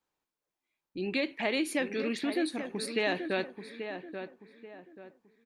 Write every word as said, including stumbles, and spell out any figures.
Ингээд Парис явж үргэлжлүүлэн сурах хүслээ орхиод